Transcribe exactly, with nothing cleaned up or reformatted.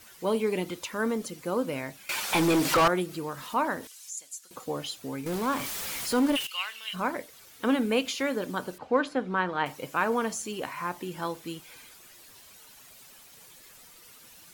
Well, you're going to determine to go there, and then guarding your heart sets the course for your life. So I'm going to guard my heart. I'm going to make sure that my, the course of my life, if I want to see a happy, healthy,